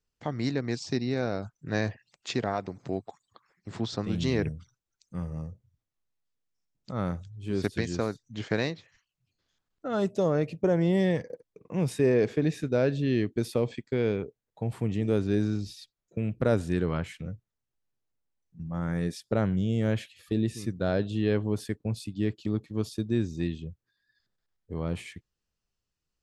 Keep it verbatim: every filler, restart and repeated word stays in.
família mesmo seria, né, tirada um pouco em função do dinheiro. Entendi. Aham. Ah, Você justo, pensa justo. diferente? Ah, então, é que pra mim, não sei, é felicidade, o pessoal fica confundindo às vezes com prazer, eu acho, né? Mas pra mim, eu acho que Sim. felicidade é você conseguir aquilo que você deseja. Eu acho